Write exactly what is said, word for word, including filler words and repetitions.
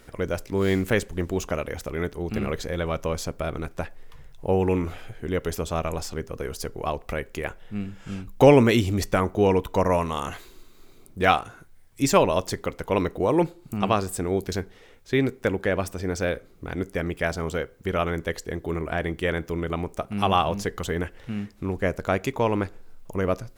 Oli tästä, luin Facebookin Puskaradiosta, oli nyt uutinen, mm. oliko se eilen vai toissa päivänä, että Oulun yliopistosairaalassa oli tuota just joku outbreak, ja mm, mm. kolme ihmistä on kuollut koronaan. Ja isolla otsikko, että kolme kuollut, mm. avasit sen uutisen. Siinä te lukee vasta siinä se, mä en nyt tiedä mikä se on se virallinen teksti, en kuunnellut äidinkielen tunnilla, mutta mm, alaotsikko mm. siinä mm. lukee, että kaikki kolme olivat